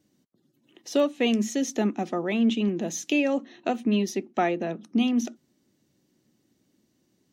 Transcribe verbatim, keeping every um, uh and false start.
Solfaing's system of arranging the scale of music by the names